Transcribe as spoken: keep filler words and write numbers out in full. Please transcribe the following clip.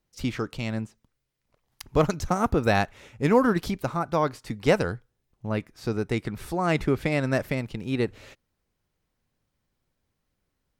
t-shirt cannons. But on top of that, in order to keep the hot dogs together, like so that they can fly to a fan and that fan can eat it,